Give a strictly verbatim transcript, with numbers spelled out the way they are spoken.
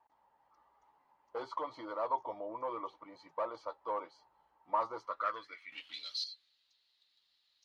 Es considerado como uno de los principales actores más destacados de Filipinas.